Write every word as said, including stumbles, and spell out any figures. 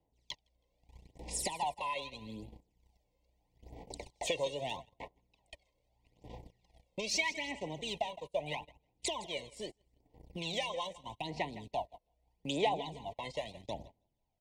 杀到八一零一。所以投资朋友，你现在站在什么地方不重要，重点是你要往什么方向移动，你要往什么方向移动。